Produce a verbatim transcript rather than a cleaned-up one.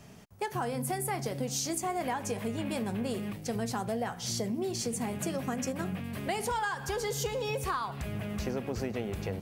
要考验参赛者对食材的了解和应变能力，怎么少得了神秘食材这个环节呢？没错了，就是薰衣草。其实不是一件简